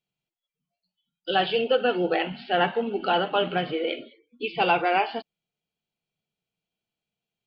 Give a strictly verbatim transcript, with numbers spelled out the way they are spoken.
La Junta de Govern serà convocada pel president i celebrarà sessions.